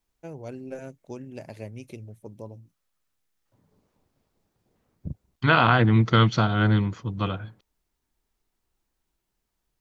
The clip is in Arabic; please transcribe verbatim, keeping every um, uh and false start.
ولا كل أغانيك المفضلة؟ لا عادي، ممكن امسح اغاني المفضله عادي.